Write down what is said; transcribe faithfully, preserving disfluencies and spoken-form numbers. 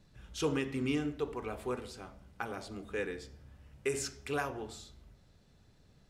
sometimiento por la fuerza a las mujeres, esclavos